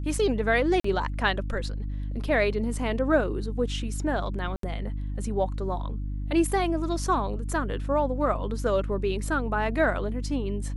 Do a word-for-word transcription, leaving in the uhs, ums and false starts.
He seemed a very ladylike kind of person, and carried in his hand a rose of which she smelled now and then as he walked along, and he sang a little song that sounded for all the world as though it were being sung by a girl in her teens.